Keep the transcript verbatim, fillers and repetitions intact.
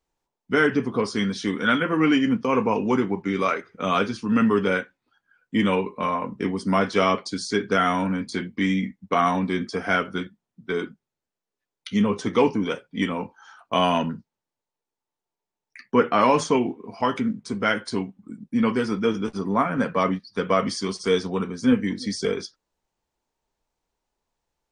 Very difficult scene to shoot. And I never really even thought about what it would be like. Uh, I just remember that, you know, um, it was my job to sit down and to be bound and to have the, the you know, to go through that, you know. Um, but I also hearken to back to, you know, there's a, there's, there's a line that Bobby, that Bobby Seale says in one of his interviews. He says,